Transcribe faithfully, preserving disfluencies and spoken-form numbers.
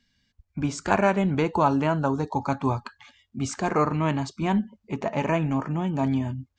Bizkarraren beheko aldean daude kokatuak, bizkar-ornoen azpian eta errain-ornoen gainean.